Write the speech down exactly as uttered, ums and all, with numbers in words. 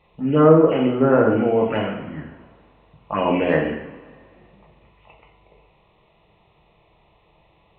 know and learn more about you. Amen.